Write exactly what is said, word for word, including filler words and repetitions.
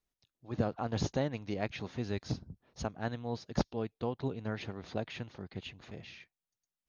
Without understanding the actual physics, some animals exploit total inertia reflection for catching fish.